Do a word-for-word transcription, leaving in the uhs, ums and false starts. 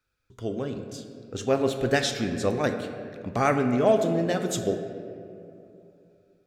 Pull lanes, as well as pedestrians alike, and barring the odd and inevitable